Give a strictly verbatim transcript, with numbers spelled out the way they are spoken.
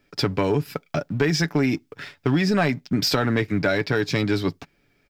to both. Uh, basically, the reason I started making dietary changes with